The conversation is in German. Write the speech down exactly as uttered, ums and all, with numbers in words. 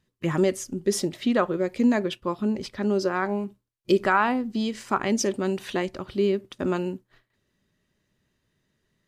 Wir haben jetzt ein bisschen viel auch über Kinder gesprochen. Ich kann nur sagen, egal wie vereinzelt man vielleicht auch lebt, wenn man